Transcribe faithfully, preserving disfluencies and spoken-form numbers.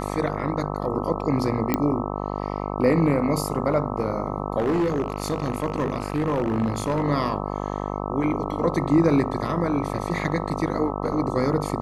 فرق عندك او الاطقم زي ما بيقولوا، لان مصر بلد آه، قوية، واقتصادها الفترة الاخيرة والمصانع والقطارات الجديدة اللي بتتعمل، ففي حاجات كتير قوي قوي اتغيرت في